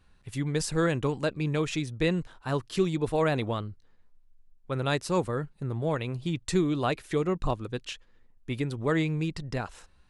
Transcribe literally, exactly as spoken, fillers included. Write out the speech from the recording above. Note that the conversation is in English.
If you miss her and don't let me know she's been, I'll kill you before anyone." When the night's over, in the morning, he too, like Fyodor Pavlovitch, begins worrying me to death.